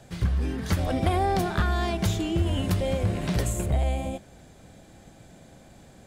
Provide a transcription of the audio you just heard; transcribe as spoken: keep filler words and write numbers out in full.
But now I keep it the same.